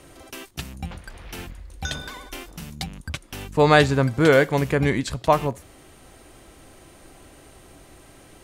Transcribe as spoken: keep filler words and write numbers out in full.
Volgens mij is dit een bug, want ik heb nu iets gepakt wat